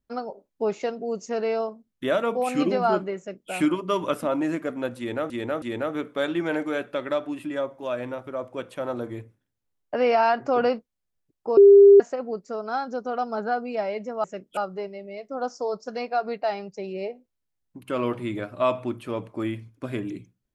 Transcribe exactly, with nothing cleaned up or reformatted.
Question पूछ रहे हो, यार अब कौन नहीं शुरू जवाब फिर दे सकता। शुरू तो आसानी से करना चाहिए ना, चाहिए ना चाहिए ना, फिर पहले मैंने कोई तगड़ा पूछ लिया, आपको आए ना, फिर आपको अच्छा ना लगे। अरे यार थोड़े कोई ऐसे पूछो ना जो थोड़ा मजा भी आए जवाब देने में, थोड़ा सोचने का भी टाइम चाहिए। चलो ठीक है, आप पूछो अब कोई पहेली।